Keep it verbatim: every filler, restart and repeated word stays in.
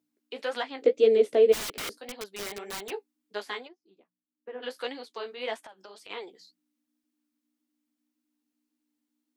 Y entonces la gente tiene esta idea de que los conejos viven un año, dos años y ya. Pero los conejos pueden vivir hasta doce años.